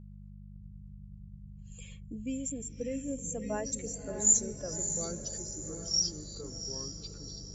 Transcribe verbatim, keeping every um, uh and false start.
бизнес прыгают собачки с парашютом